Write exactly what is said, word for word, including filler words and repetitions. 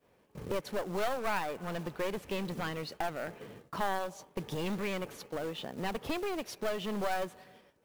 It's what Will Wright, one of the greatest game designers ever, calls the Cambrian explosion. Now, the Cambrian explosion was